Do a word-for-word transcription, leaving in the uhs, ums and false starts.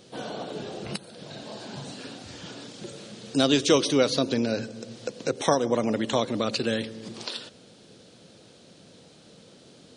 Now, these jokes do have something, uh, partly what I'm going to be talking about today.